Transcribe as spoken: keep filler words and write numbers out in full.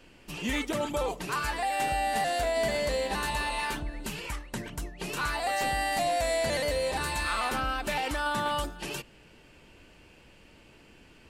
Ye Jumbo. Aye, aye, aye. Aye, aye, aye.